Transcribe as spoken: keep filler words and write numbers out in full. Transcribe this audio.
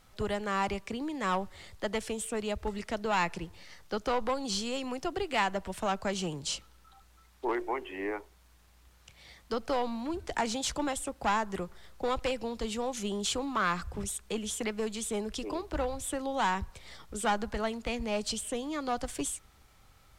na área criminal da Defensoria Pública do Acre. Doutor, bom dia e muito obrigada por falar com a gente. Oi, bom dia. Doutor, muito, a gente começa o quadro com uma pergunta de um ouvinte, o Marcos. Ele escreveu dizendo que comprou um celular usado pela internet sem a nota fiscal.